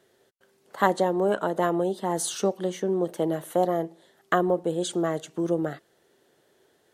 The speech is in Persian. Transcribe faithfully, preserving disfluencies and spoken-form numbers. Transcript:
تجمع آدمایی که از شغلشون متنفرن اما بهش مجبور و محکوم.